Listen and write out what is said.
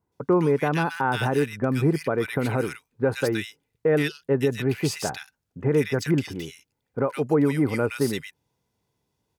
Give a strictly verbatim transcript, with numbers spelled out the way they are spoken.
अटोमेटामा आधारित गम्भीर परीक्षणहरू जस्तै एल एजेड्रिसिस्टा धेरै जटिल थिए र उपयोगी हुन सीमित